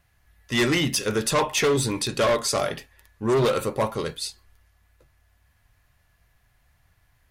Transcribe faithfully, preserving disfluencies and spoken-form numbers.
The Elite are the top chosen to Darkseid, ruler of Apokolips.